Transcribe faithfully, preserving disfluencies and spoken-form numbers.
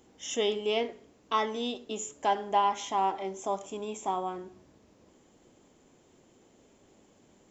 Shui Lan Ali Iskandar Shah and Surtini Sarwan